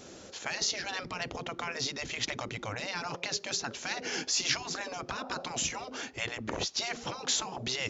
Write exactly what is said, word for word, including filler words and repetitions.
Fait, si je n'aime pas les protocoles, les idées fixes, les copier-coller, alors qu'est-ce que ça te fait si j'ose les nœuds papes, attention, et les bustiers Franck Sorbier?